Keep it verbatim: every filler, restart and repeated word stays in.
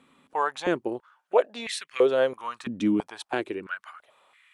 For example, what do you suppose I am going to do with this packet in my pocket?